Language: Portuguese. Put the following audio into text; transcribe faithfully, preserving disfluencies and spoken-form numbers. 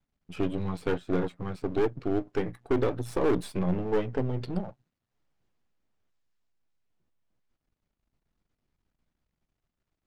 A partir de uma certa idade começa a doer tudo, tem que cuidar da saúde, senão não aguenta muito não.